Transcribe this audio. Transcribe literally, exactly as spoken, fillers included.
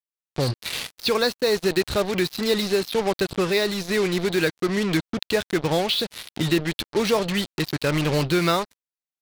Sur l'A seize, des travaux de signalisation vont être réalisés au niveau de la commune de Coudekerque-Branche. Ils débutent aujourd'hui et se termineront demain.